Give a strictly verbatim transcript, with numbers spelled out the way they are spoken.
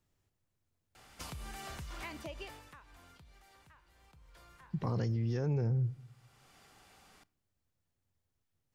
Par la Guyane.